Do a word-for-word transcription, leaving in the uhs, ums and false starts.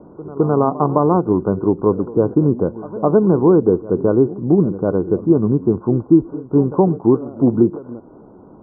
până la ambalajul pentru producția finită. Avem nevoie de specialiști buni care să fie numiți în funcții prin concurs public.